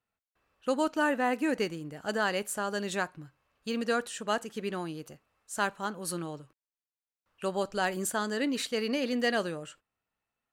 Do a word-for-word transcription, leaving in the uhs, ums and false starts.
Robotlar vergi ödediğinde adalet sağlanacak mı? yirmi dört Şubat iki bin on yedi. Sarpan Uzunoğlu. Robotlar insanların işlerini elinden alıyor.